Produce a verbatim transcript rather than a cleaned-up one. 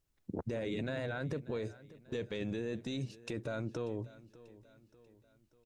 De ahí en adelante, pues depende de ti qué tanto,